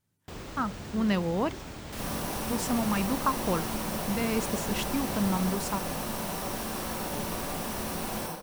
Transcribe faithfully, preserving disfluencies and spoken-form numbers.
A, uneori o să mă mai duc acolo. Ideea este să știu când m-am dus acolo.